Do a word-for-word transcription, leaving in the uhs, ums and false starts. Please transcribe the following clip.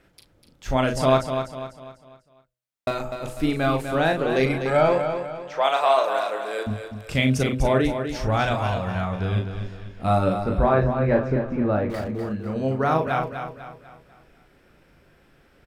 Trying to talk uh, a female friend, a lady bro, trying to holler at her, dude. Came to the party, trying to holler now, dude. Uh, surprisingly, I got to the like more normal route out.